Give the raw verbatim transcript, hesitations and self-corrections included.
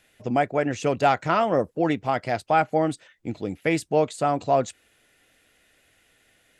the Mike Wagner Show dot com or forty podcast platforms, including Facebook, SoundCloud,